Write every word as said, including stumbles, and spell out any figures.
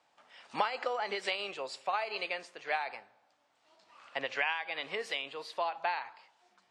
Michael and his angels fighting against the dragon. And the dragon and his angels fought back.